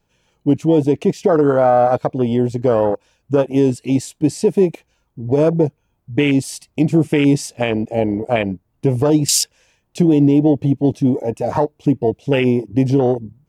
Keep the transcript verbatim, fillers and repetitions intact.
which was a Kickstarter uh, a couple of years ago that is a specific web-based interface and and and device to enable people to uh, to help people play digital